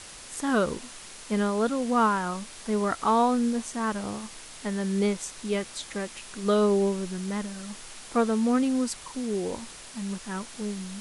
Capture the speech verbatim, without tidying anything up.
So, in a little while, they were all in the saddle, and the mist yet stretched low over the meadow, for the morning was cool and without wind.